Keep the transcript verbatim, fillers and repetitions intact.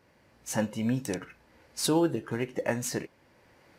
centimeter. So the correct answer